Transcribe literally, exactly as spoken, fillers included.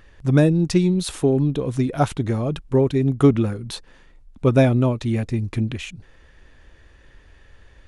The men teams formed of the afterguard brought in good loads, but they are not yet in condition.